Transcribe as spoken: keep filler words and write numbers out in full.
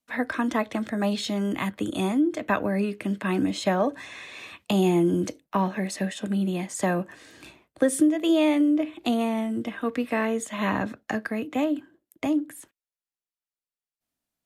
her contact information at the end about where you can find Michelle and all her social media. So listen to the end and hope you guys have a great day. Thanks.